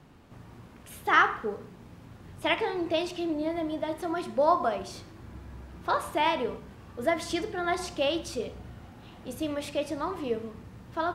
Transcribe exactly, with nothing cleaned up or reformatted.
Saco! Será que eu não entende que as meninas da minha idade são umas bobas? Fala sério! Usar vestido pra andar de skate. E sim, meu skate eu não vivo. Fala